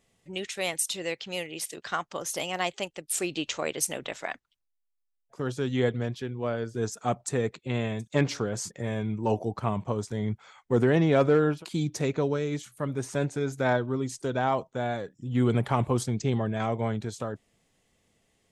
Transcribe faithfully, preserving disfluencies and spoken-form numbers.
nutrients to their communities through composting. And I think the Free Detroit is no different. Clarissa, you had mentioned was this uptick in interest in local composting. Were there any other key takeaways from the census that really stood out that you and the composting team are now going to start?